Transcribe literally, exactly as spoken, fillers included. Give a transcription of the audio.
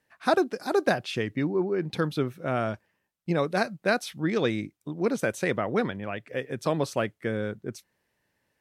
How did how did that shape you in terms of, uh, you know, that that's really, what does that say about women? You're like, it's almost like uh, it's